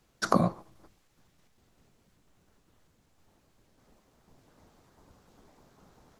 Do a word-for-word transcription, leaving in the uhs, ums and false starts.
ですか？